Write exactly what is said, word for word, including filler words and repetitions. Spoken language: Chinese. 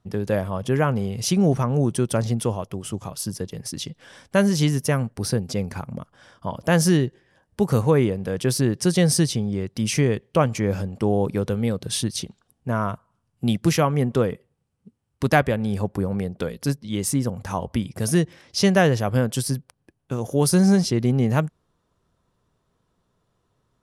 对不对？就让你心无旁骛，就专心做好读书考试这件事情。但是其实这样不是很健康嘛。但是不可讳言的就是这件事情也的确断绝很多有的没有的事情。那你不需要面对，不代表你以后不用面对，这也是一种逃避。可是现在的小朋友就是呃，活生生血淋淋，他